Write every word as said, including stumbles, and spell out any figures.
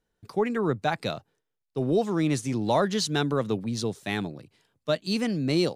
According to Rebecca, the wolverine is the largest member of the weasel family, but even males